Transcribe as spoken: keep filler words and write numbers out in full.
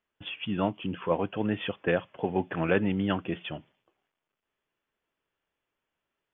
insuffisante une fois retourné sur Terre, provoquant l'anémie en question.